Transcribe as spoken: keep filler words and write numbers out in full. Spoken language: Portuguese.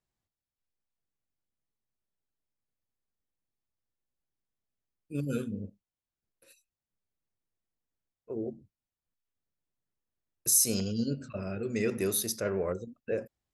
Uhum. Oh, sim, claro. Meu Deus, Star Wars.